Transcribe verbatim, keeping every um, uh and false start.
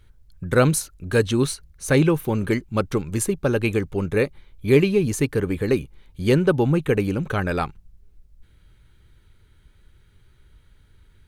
Drums, kazoos, சைலோஃபோன்கள் மற்றும் விசைப்பலகைகள் போன்ற எளிய இசைக்கருவிகளை எந்த பொம்மைக் கடையிலும் காணலாம்.